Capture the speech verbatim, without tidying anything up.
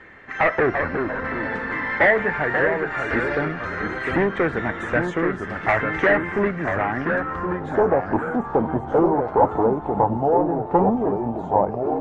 are open. All the hydraulic systems, filters and accessories are carefully designed so that the system is able to operate for more than ten years in the soil.